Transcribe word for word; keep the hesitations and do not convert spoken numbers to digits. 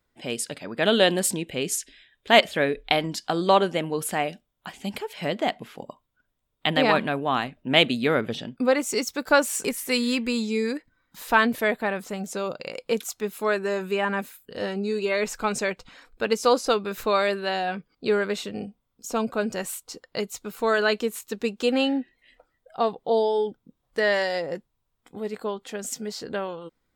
piece. Okay, we're going to learn this new piece, play it through, and a lot of them will say, I think I've heard that before. And they yeah. won't know why. Maybe Eurovision. But it's it's because it's the E B U fanfare kind of thing. So it's before the Vienna uh, New Year's concert, but it's also before the Eurovision Song Contest. It's before, like, it's the beginning of all the, what do you call transmission? No,